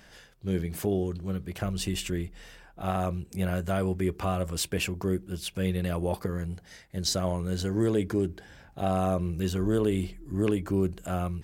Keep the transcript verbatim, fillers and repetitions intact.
moving forward when it becomes history. Um, you know, they will be a part of a special group that's been in our Walker and, and so on. There's a really good, um, there's a really, really good um,